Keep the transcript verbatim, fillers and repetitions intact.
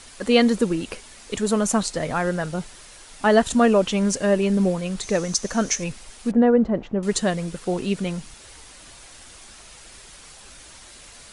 At the end of the week, it was on a Saturday, I remember, I left my lodgings early in the morning to go into the country, with no intention of returning before evening.